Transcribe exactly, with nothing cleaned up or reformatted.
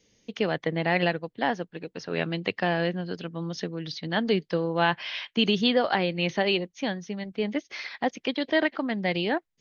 y que va a tener a largo plazo, porque pues obviamente cada vez nosotros vamos evolucionando y todo va dirigido a, en esa dirección, ¿sí me entiendes? Así que yo te recomendaría